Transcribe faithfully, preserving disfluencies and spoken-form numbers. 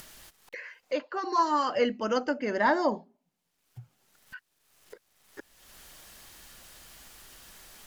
Es como el poroto quebrado.